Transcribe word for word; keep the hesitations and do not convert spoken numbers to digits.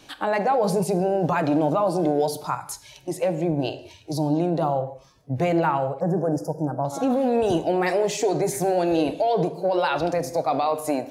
And like that wasn't even bad enough. That wasn't the worst part. It's everywhere. It's on Linda, Bella, everybody's talking about it. Even me on my own show this morning, all the callers wanted to talk about it.